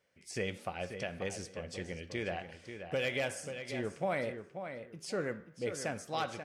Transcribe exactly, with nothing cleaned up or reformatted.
save five, save ten five, basis points, ten you're going to do that. Do that. But I guess, but I guess to your point, to your point it sort of it makes sort of sense logically.